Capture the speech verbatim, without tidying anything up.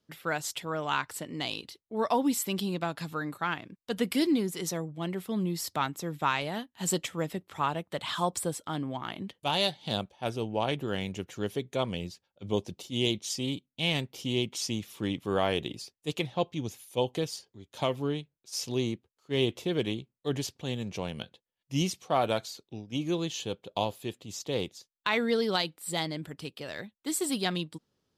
for us to relax at night. We're always thinking about covering crime. But the good news is our wonderful new sponsor, Viia, has a terrific product that helps us unwind. Viia Hemp has a wide range of terrific gummies of both the T H C and T H C-free varieties. They can help you with focus, recovery, sleep, creativity, or just plain enjoyment. These products legally ship to all fifty states. I really liked Zen in particular. This is a yummy